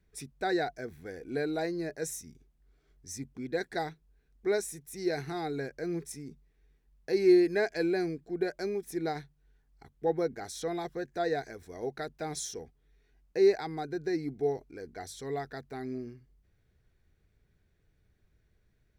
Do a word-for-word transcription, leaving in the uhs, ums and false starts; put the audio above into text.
si taya eve le lae nye esi. Zikpui ɖeka kple sitiya hã le eŋuti eye ne ele ŋku ɖe eŋuti la, akpɔ be gasɔ la ƒe taya eveawo katã sɔ eye amadede yibɔ le gasɔ la katã ŋu.